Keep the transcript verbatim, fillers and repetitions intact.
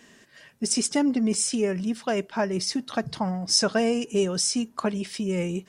Le système de missiles livré par les sous-traitants serait et aussi qualifié